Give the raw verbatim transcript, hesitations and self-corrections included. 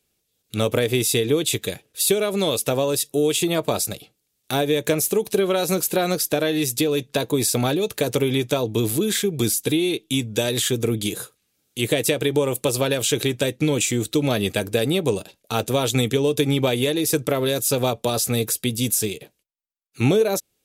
Но профессия летчика все равно оставалась очень опасной. Авиаконструкторы в разных странах старались сделать такой самолет, который летал бы выше, быстрее и дальше других. И хотя приборов, позволявших летать ночью в тумане, тогда не было, отважные пилоты не боялись отправляться в опасные экспедиции. Мы рас...